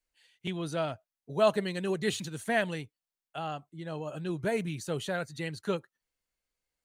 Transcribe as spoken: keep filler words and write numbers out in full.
he was uh, welcoming a new addition to the family, uh, you know, a new baby. So shout out to James Cook.